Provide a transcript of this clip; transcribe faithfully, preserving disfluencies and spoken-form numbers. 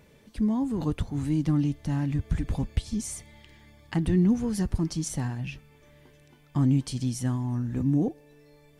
Comment vous retrouvez dans l'état le plus propice à de nouveaux apprentissages, en utilisant le mot,